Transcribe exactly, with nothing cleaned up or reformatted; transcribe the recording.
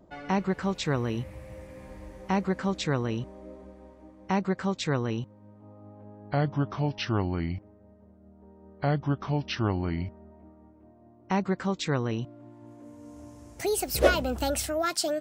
agriculturally, agriculturally, agriculturally, agriculturally, agriculturally, agriculturally. Please subscribe and thanks for watching.